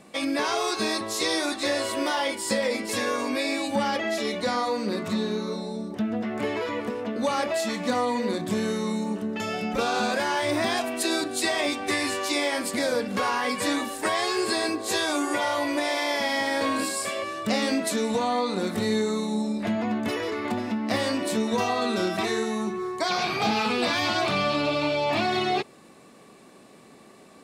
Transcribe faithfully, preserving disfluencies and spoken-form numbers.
I know that you just might say to me, what you gonna do? What you gonna do? But I have to take this chance. Goodbye to friends and to romance, and to all of you, and to all of you. Come on now.